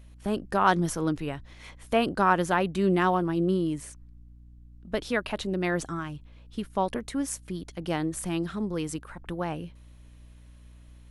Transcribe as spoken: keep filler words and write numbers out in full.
Thank God, Miss Olympia. Thank God, as I do now on my knees." But here, catching the mayor's eye, he faltered to his feet again, saying humbly as he crept away,